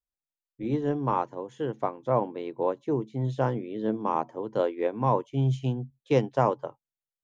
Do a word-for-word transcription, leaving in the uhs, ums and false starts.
渔人码头是仿照美国旧金山渔人码头的原貌精心建造的。